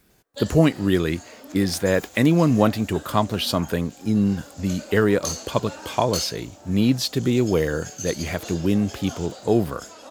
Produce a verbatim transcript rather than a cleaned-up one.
The point really is that anyone wanting to accomplish something in the area of public policy needs to be aware that you have to win people over.